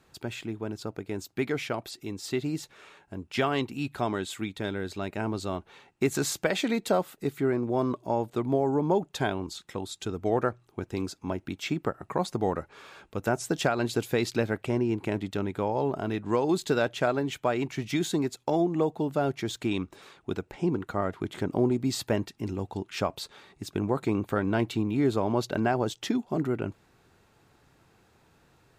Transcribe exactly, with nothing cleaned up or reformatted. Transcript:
especially when it's up against bigger shops in cities and giant e-commerce retailers like Amazon. It's especially tough if you're in one of the more remote towns close to the border, where things might be cheaper across the border. But that's the challenge that faced Letterkenny in County Donegal, and it rose to that challenge by introducing its own local voucher scheme with a payment card which can only be spent in local shops. It's been working for nineteen years almost, and now has two hundred